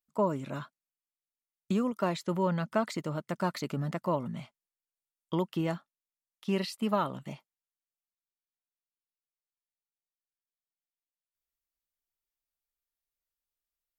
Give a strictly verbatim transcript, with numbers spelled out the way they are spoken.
Koira. Julkaistu vuonna kaksituhattakaksikymmentäkolme. Lukija Kirsti Valve.